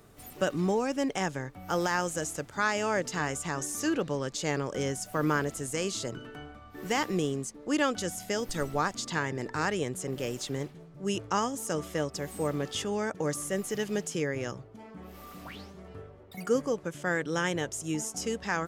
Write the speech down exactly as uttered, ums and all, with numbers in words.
but more than ever allows us to prioritize how suitable a channel is for monetization. That means we don't just filter watch time and audience engagement, we also filter for mature or sensitive material. Google Preferred lineups use two powerful